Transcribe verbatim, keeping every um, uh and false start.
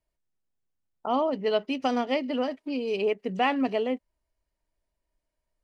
اه دي لطيفة، انا لغاية دلوقتي هي بتتباع المجلات.